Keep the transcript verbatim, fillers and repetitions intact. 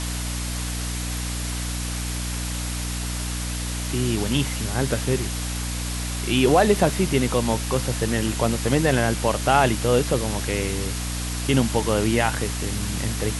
Sí, buenísima, alta serie. Y igual es así, tiene como cosas en el, cuando se meten en el portal y todo eso, como que tiene un poco de viajes en- entre